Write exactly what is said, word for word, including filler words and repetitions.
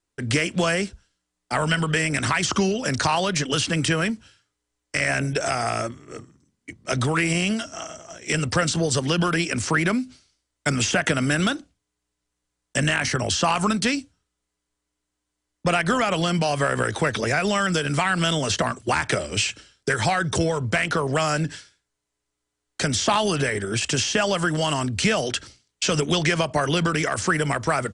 the gateway. I remember being in high school and college and listening to him and uh, agreeing uh, in the principles of liberty and freedom and the Second Amendment and national sovereignty. But I grew out of Limbaugh very, very quickly. I learned that environmentalists aren't wackos. They're hardcore banker-run consolidators to sell everyone on guilt so that we'll give up our liberty, our freedom, our private